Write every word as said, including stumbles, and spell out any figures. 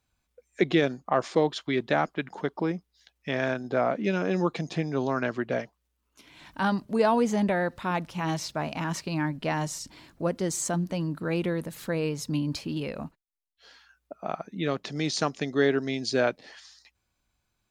again, our folks, we adapted quickly, and uh, you know, and we're continuing to learn every day. Um, we always end our podcast by asking our guests, what does something greater, the phrase, mean to you? Uh, you know, to me, something greater means that